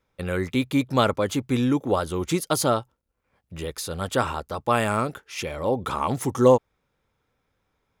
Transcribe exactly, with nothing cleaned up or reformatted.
Penalty kick मारपाची पिल्लूक वाजोवचीच आसा. जॅक्सनाच्या हातापांयांक शेळो घाम फुटलो.